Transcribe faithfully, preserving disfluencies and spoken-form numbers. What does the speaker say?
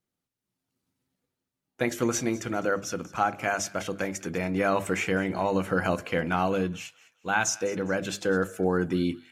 Thanks for listening to another episode of the podcast. Special thanks to Danielle for sharing all of her healthcare knowledge. Last day to register for the